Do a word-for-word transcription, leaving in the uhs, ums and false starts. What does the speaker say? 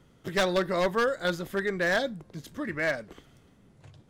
You gotta look over as the friggin' dad? It's pretty bad.